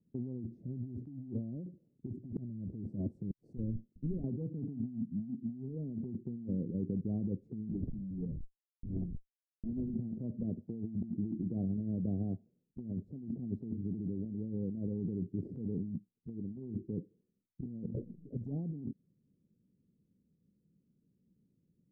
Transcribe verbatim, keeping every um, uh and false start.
the little heavier who you are, it's becoming a police officer. So, yeah, I definitely think you, you, you're on a big thing there, like a job that changes who you are. Um, I know we kind of talked about before we, we, we got on air about how, you know, some of these conversations are going to go one way or another, we're going to just so that we, we're going to move, but, you know, a, a job in